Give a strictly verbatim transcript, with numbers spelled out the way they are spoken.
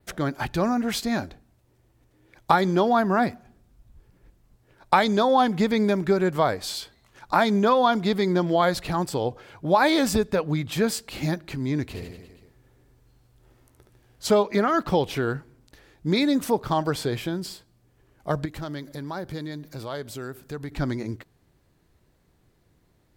going, I don't understand. I know I'm right. I know I'm giving them good advice. I know I'm giving them wise counsel. Why is it that we just can't communicate? So in our culture, meaningful conversations are becoming, in my opinion, as I observe, they're becoming inc-